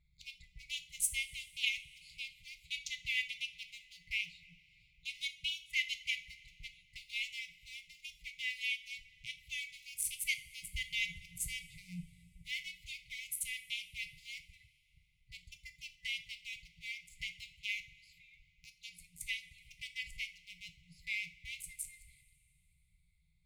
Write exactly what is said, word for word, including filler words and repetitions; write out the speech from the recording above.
Determining the standard reaction with thermodynamic demonstration. Human beings have attempted to put together formally formulated and formally successful in the nineteenth century. Many forecasts are made by Kepler. A typical method are to find state of the atmosphere and using scientific understanding of atmospheric processes